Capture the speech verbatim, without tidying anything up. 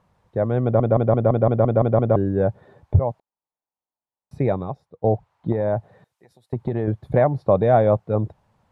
Ja, men med, med, med, med, med, med, med, med, med, med, med, vi pratade senast och eh, det som sticker ut främst då, det är ju att den